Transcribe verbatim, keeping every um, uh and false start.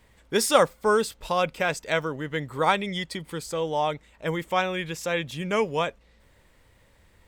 This is our first podcast ever. We've been grinding YouTube for so long, and we finally decided, you know what?